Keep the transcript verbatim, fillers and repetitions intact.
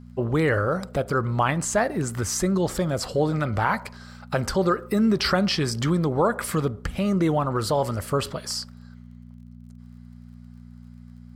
aware that their mindset is the single thing that's holding them back until they're in the trenches doing the work for the pain they want to resolve in the first place.